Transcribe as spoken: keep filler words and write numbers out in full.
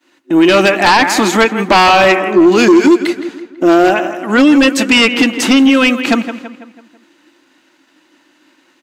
And we know that Acts was written by Luke, uh, really meant to be a continuing com